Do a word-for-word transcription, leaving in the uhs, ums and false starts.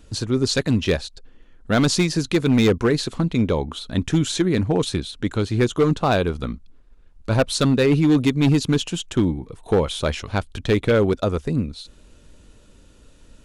said with a second jest, "Rameses has given me a brace of hunting dogs and two Syrian horses because he has grown tired of them. Perhaps some day he will give me his mistress too. Of course I shall have to take her with other things."